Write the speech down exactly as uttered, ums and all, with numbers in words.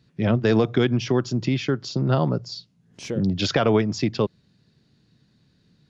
you know, they look good in shorts and T-shirts and helmets. Sure. And you just got to wait and see till